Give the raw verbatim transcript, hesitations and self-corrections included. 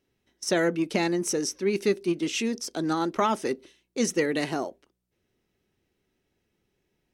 Sarah Buchanan says three fifty Deschutes, a nonprofit, is there to help.